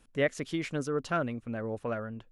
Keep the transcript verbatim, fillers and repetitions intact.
The executioners are returning from their awful errand.